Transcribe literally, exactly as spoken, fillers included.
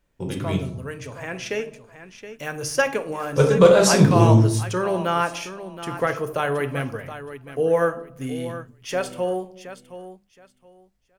It's called the laryngeal handshake. And the second one, but, but I call the sternal notch to cricothyroid membrane, or the chest hole